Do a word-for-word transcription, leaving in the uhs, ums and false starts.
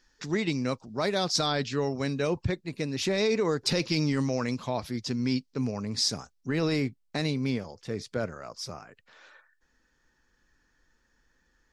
reading nook right outside your window, picnic in the shade, or taking your morning coffee to meet the morning sun. Really, any meal tastes better outside.